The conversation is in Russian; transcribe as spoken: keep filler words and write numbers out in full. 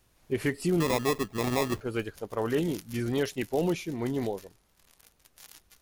Эффективно работать на многих из этих направлений без внешней помощи мы не можем.